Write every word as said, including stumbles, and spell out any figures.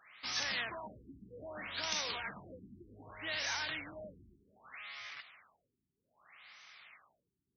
Get out of here!